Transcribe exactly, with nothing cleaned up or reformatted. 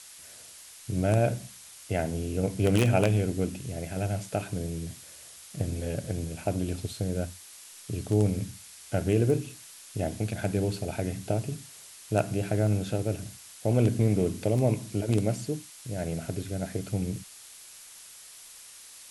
ما يعني يم- يمليه عليه رجولتي. يعني هل انا هستحمل ان ان ان الحد اللي يخصني ده يكون available؟ يعني ممكن حد يبص على حاجه بتاعتي؟ لا، دي حاجه انا مش هقبلها. هما الاتنين دول طالما لم يمسوا، يعني محدش جه ناحيتهم.